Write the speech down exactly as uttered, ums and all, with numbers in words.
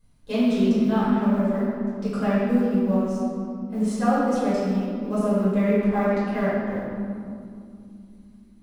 Genji did not, however, declare who he was, and the style of his retinue was of a very private character.